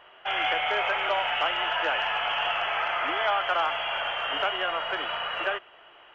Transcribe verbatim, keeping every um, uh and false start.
決定戦のだいに試合、右側からイタリアのスリ左